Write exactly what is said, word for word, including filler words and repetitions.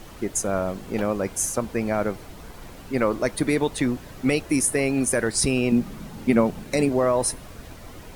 It's um, you know, like something out of, you know, like to be able to make these things that are seen, you know, anywhere else